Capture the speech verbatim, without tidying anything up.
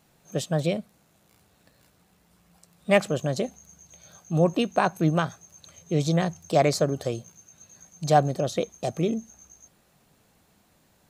પ્રશ્ન છે. નેક્સ્ટ પ્રશ્ન છે, મોટી પાક વીમા યોજના ક્યારે શરૂ થઈ? જવાબ મિત્રો છે એપ્રિલ